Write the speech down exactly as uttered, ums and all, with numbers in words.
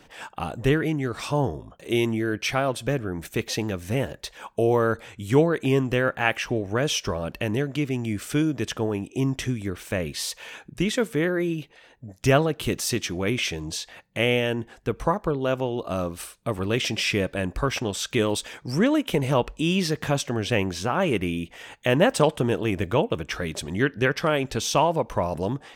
Uh, they're in your home, in your child's bedroom fixing a vent, or you're in their actual restaurant and they're giving you food that's going into your face. These are very delicate situations, and the proper level of, of relationship and personal skills really can help ease a customer's anxiety, and that's ultimately the goal of a tradesman. You're, they're trying to solve a problem,